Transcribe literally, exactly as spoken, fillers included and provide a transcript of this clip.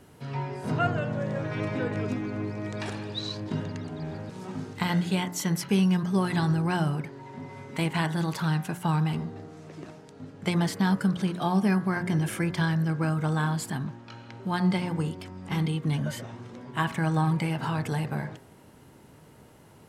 And yet, since being employed on the road, they've had little time for farming. They must now complete all their work in the free time the road allows them, one day a week and evenings, after a long day of hard labor.